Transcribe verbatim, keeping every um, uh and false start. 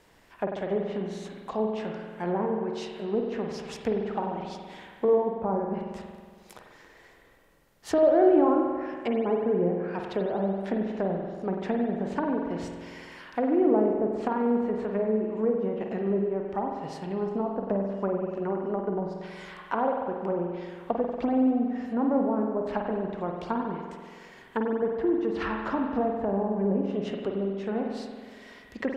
Our traditions, culture, our language, our rituals, our spirituality, we're all part of it. So early on in my career, after I finished uh, my training as a scientist, I realized that science is a very rigid and linear process, and it was not the best way, not, not the most adequate way of explaining, number one, what's happening to our planet, and number two, just how complex our own relationship with nature is. Because